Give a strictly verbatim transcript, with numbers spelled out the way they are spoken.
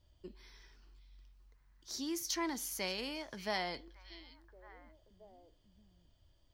He's trying to say that